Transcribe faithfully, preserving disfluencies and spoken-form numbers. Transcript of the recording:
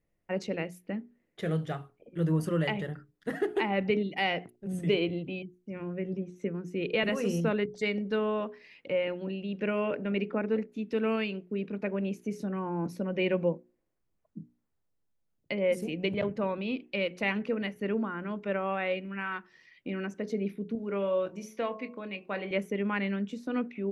celeste. Ce l'ho già, lo devo solo Ecco, leggere. è, bell- è Sì. bellissimo, bellissimo, sì. E adesso sto Lui, leggendo eh, un libro, non mi ricordo il titolo, in cui i protagonisti sono, sono dei robot. Eh, sì, sì, degli automi, e c'è anche un essere umano, però è in una, in una specie di futuro distopico nel quale gli esseri umani non ci sono più